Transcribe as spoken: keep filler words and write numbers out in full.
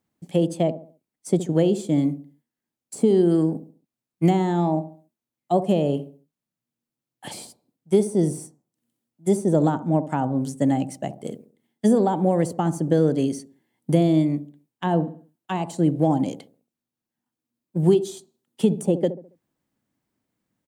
paycheck situation to now, okay, this is this is a lot more problems than I expected. This is a lot more responsibilities than I I actually wanted, which could take a